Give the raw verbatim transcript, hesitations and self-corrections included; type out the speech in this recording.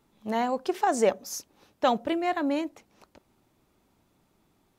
né? O que fazemos? Então, primeiramente,